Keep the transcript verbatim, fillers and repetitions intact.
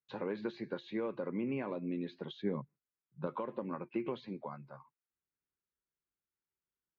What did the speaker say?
Serveis de citació a termini a l'Administració, d'acord amb l'article cinquanta.